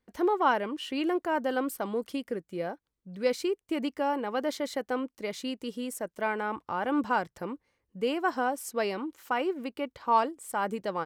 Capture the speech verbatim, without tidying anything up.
प्रथमवारं श्रीलङ्कादलं सम्मुखीकृत्य द्व्यशीत्यधिक नवदशशतं त्र्यशीतिः सत्राणाम् आरम्भार्थं देवः स्वयं फैव् विकेट् हाल् साधितवान्।